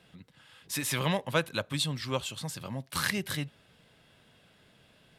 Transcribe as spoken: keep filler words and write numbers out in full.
C'est, c'est vraiment, en fait, la position de joueur sur cent, c'est vraiment très très